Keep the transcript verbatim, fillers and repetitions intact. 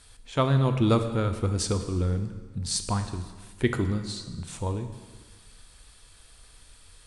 Shall I not love her for herself alone, in spite of fickleness and folly?